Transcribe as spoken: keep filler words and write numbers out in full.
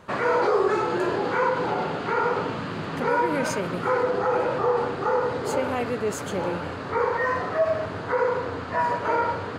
Come over here, Sadie. Say hi to this kitty.